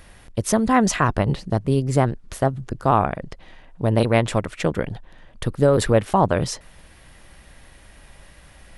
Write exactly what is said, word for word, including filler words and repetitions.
It sometimes happened that the exempts of the guard, when they ran short of children, took those who had fathers